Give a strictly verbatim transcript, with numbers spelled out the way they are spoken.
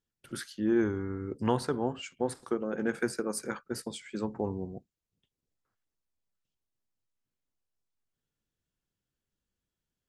Tout ce qui est... euh, Non, c'est bon. Je pense que la N F S et la C R P sont suffisants pour le moment.